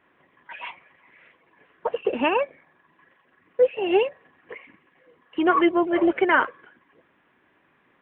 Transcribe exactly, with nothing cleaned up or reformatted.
What is it, Hen? What is it, Hen? Can you not move on with looking up?